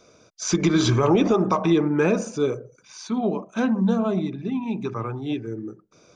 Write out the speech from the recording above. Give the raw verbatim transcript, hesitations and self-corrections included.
Seg lejba i tenṭeq yemma-s, tuɣ annaɣ a yelli i yeḍran yid-m.